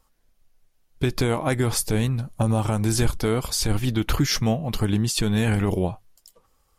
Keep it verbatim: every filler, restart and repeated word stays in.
Peter Hagerstein, un marin déserteur, servit de truchement entre les missionnaires et le roi.